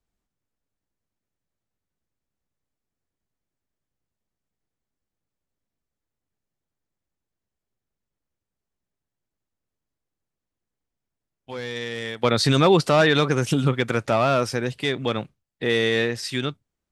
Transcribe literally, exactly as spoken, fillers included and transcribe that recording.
Pues, bueno, si no me gustaba, yo lo que, lo que trataba de hacer es que, bueno, eh, si uno